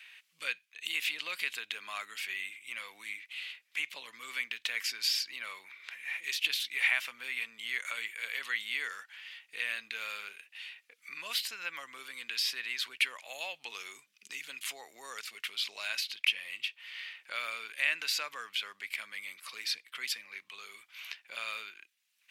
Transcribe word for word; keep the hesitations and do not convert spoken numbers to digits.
But if you look at the demography, you know, we people are moving to Texas. You know, it's just half a million year uh, every year, and uh, most of them are moving into cities which are all blue. Even Fort Worth, which was the last to change, uh, and the suburbs are becoming increasingly blue. Uh,